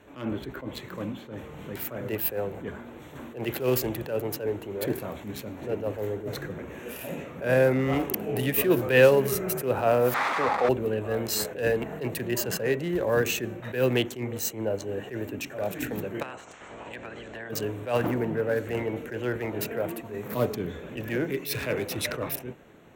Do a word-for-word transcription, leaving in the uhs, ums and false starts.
And as a consequence, they, they failed. They failed. Yeah. And they closed in two thousand seventeen, right? two thousand seventeen. Not that long ago. That's correct. Um, do you feel Bales still have still hold relevance in, in today's society, or should bale making be seen as a heritage craft from the past? Do you believe there is a value in reviving and preserving this craft today? I do. You do? It's a heritage craft.